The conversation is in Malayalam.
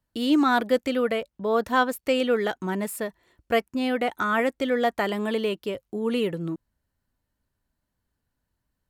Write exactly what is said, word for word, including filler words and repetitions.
ഈ മാർഗ്ഗത്തിലൂടെ ബോധാവസ്ഥയിലുള്ള മനസ്സ് പ്രജ്ഞയുടെ ആഴത്തിലുള്ള തലങ്ങളിലേക്ക് ഊളിയിടുന്നു.